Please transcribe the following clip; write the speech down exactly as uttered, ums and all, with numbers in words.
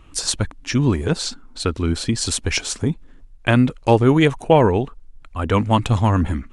"Suspect Julius?" said Lucy suspiciously. "And although we have quarrelled, I don't want to harm him."